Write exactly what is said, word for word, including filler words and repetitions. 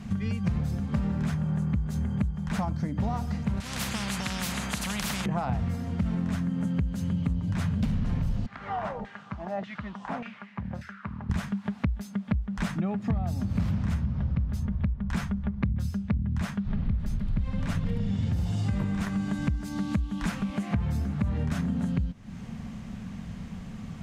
feet. Concrete block. High. And as you can see, no problem.